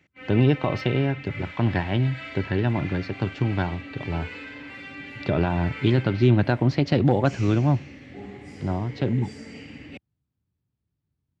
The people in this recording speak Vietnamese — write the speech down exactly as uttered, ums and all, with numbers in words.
Tớ nghĩ cậu sẽ kiểu là con gái nhá. Tớ thấy là mọi người sẽ tập trung vào kiểu là kiểu là ý là tập gym người ta cũng sẽ chạy bộ các thứ đúng không? Nó chạy bộ